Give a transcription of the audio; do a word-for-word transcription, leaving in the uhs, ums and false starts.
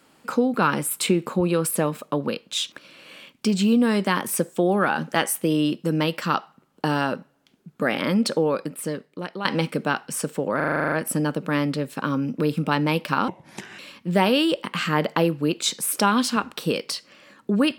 Cool, guys, to call yourself a witch. Did you know that Sephora, that's the, the makeup uh, brand, or it's a like, like Mecca, but Sephora, it's another brand of um, where you can buy makeup. They had a witch startup kit, which